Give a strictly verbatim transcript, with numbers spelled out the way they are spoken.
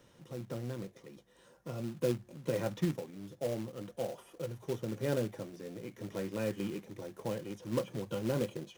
played dynamically. Um, they they have two volumes, on and off, and of course when the piano comes in, it can play loudly, it can play quietly. It's a much more dynamic instrument.